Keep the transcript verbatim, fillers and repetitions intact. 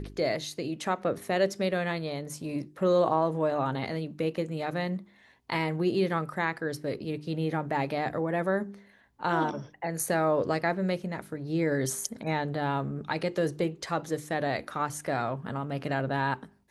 dish that you chop up feta, tomato, and onions. You put a little olive oil on it, and then you bake it in the oven. And we eat it on crackers, but you can eat it on baguette or whatever. Um, Oh, and so, like, I've been making that for years, and um, I get those big tubs of feta at Costco, and I'll make it out of that.